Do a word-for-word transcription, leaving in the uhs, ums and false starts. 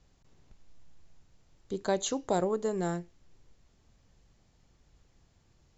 пикачу порода на